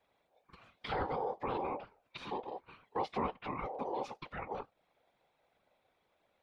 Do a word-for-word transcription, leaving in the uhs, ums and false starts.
Kevin Brainerd, C D, was director of the music department.